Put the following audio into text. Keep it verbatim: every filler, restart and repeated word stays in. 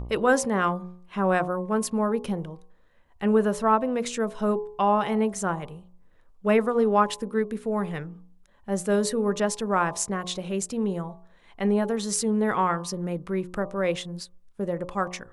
It was now, however, once more rekindled, and with a throbbing mixture of hope, awe, and anxiety, Waverley watched the group before him, as those who were just arrived snatched a hasty meal, and the others assumed their arms and made brief preparations for their departure.